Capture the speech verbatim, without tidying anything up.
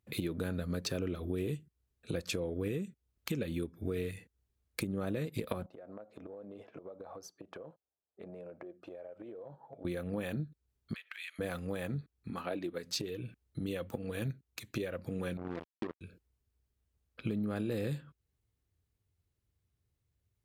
i Uganda macalo lawer, laco wer ki layub wer. Kinywale i ot yath ma kilwongo ni Lubaga Hospital i nino dwe pyera aryo wi ang'wen me dwe me ang'wen mwaka alip acel mia abongwen ki pyera abongwen wi acel. Lunywale